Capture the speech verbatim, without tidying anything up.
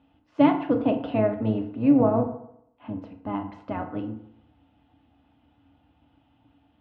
Satch will take care of me if you won't, answered Bab stoutly.